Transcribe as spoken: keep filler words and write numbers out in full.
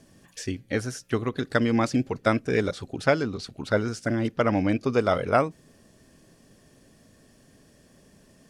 Sí, ese es yo creo que el cambio más importante de las sucursales. Los sucursales están ahí para momentos de la verdad.